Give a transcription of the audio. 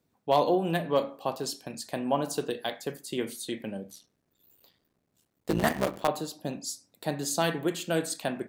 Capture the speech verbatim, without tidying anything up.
while all network participants can monitor the activity of supernodes. The network participants can decide which nodes can be